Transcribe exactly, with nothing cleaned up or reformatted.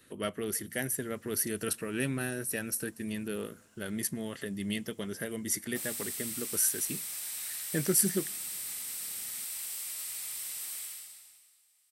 va a producir cáncer, va a producir otros problemas, ya no estoy teniendo el mismo rendimiento cuando salgo en bicicleta, por ejemplo, cosas así. Entonces lo